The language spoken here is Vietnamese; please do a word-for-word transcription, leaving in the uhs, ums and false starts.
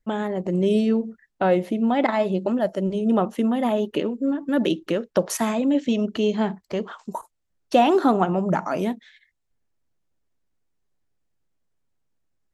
Mai là tình yêu, rồi phim mới đây thì cũng là tình yêu, nhưng mà phim mới đây kiểu nó nó bị kiểu tụt xa với mấy phim kia ha, kiểu chán hơn ngoài mong đợi á.